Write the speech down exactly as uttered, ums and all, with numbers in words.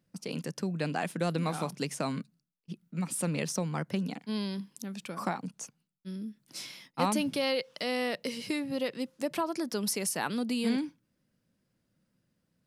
att jag inte tog den där. För då hade man ja. fått liksom massa mer sommarpengar. Mm, jag förstår. Skönt. Mm. Jag ja. tänker, eh, hur vi, vi har pratat lite om C S N och det är ju mm. en